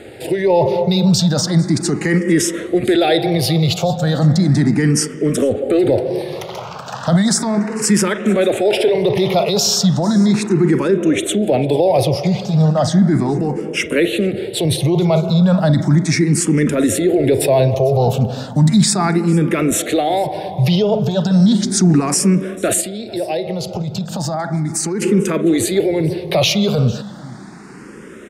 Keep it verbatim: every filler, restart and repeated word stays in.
Früher nehmen Sie das endlich zur Kenntnis und beleidigen Sie nicht fortwährend die Intelligenz unserer Bürger. Herr Minister, Sie sagten bei der Vorstellung der P K S, Sie wollen nicht über Gewalt durch Zuwanderer, also Flüchtlinge und Asylbewerber, sprechen, sonst würde man Ihnen eine politische Instrumentalisierung der Zahlen vorwerfen. Und ich sage Ihnen ganz klar, wir werden nicht zulassen, dass Sie Ihr eigenes Politikversagen mit solchen Tabuisierungen kaschieren.